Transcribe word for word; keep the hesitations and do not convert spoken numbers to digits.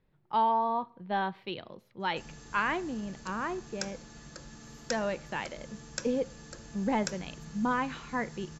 all the feels. Like, I mean, I get so excited. It resonates. My heartbeat